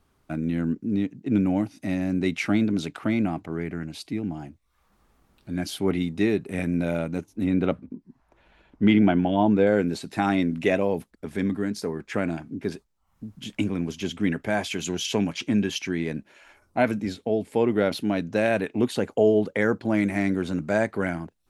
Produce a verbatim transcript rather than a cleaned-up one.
uh, near, near in the north, and they trained him as a crane operator in a steel mine, and that's what he did. And uh, that he ended up meeting my mom there in this Italian ghetto of, of immigrants that were trying to, because England was just greener pastures. There was so much industry, and I have these old photographs of my dad. It looks like old airplane hangars in the background.